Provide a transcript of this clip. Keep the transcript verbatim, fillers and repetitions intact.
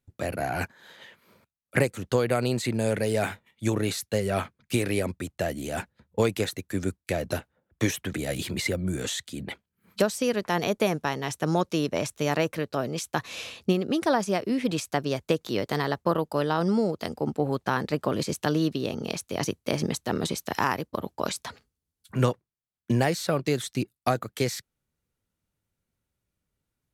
perää. Rekrytoidaan insinöörejä, juristeja, kirjanpitäjiä, oikeasti kyvykkäitä, pystyviä ihmisiä myöskin. Jos siirrytään eteenpäin näistä motiiveista ja rekrytoinnista, niin minkälaisia yhdistäviä tekijöitä näillä porukoilla on muuten, kun puhutaan rikollisista liivijengeistä ja sitten esimerkiksi tämmöisistä ääriporukoista? No näissä on tietysti aika kes...